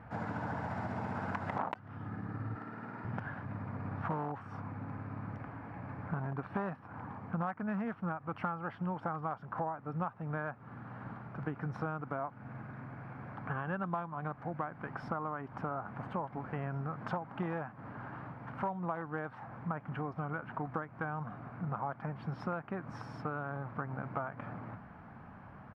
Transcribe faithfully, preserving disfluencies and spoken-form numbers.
fourth, and into fifth. And I can hear from that the transmission all sounds nice and quiet. There's nothing there to be concerned about. And in a moment I'm going to pull back the accelerator, the throttle in top gear from low rev, making sure there's no electrical breakdown in the high tension circuits. So bring that back